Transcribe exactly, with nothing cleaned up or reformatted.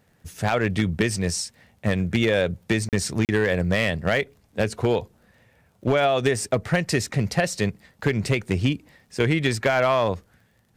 how to do business and be a business leader and a man, right? That's cool. Well, this apprentice contestant couldn't take the heat, so he just got all